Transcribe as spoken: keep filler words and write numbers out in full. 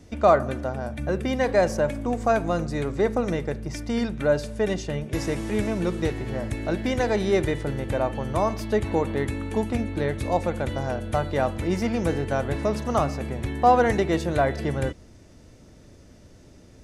Card मिलता है। Alpina का S F two five one zero waffle maker की स्टील ब्रश फिनिशिंग इसे एक प्रीमियम लुक देती है। अल्पिना का ये वेफल मेकर आपको non stick coated cooking plates offer करता है ताकि आप इजीली मजेदार वेफल्स बना सकें। पावर इंडिकेशन लाइट्स की मदद